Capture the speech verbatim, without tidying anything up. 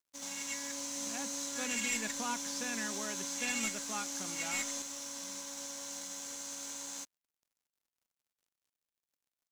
That's going to be the clock center where the stem of the clock comes out.